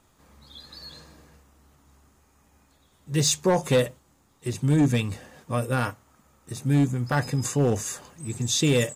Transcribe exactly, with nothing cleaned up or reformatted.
This sprocket is moving like that. It's moving back and forth. You can see it